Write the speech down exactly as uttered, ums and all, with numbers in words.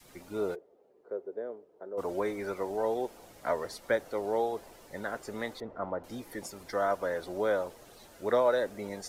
be good. Because of them, I know the ways of the road. I respect the road. And not to mention, I'm a defensive driver as well. With all that being